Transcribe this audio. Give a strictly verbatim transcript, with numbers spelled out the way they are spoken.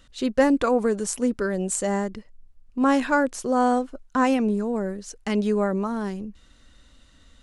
She bent over the sleeper and said, "My heart's love, I am yours, and you are mine.